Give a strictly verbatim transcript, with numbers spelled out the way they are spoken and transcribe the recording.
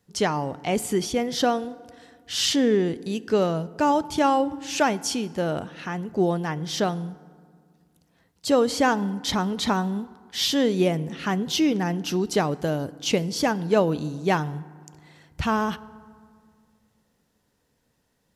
角 S 先生是一个高挑帅气的韩国男生，就像常常饰演韩剧男主角的全相佑一样，他